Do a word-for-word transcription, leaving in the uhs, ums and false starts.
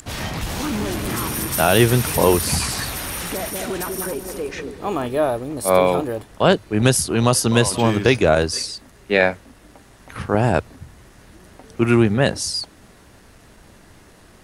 Not even close. Oh my god, we missed oh. two hundred. What? We missed. We must have missed oh, one of the big guys. Yeah. Crap. Who did we miss?